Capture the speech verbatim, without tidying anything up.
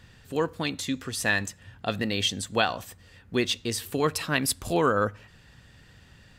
four point two percent of the nation's wealth, which is four times poorer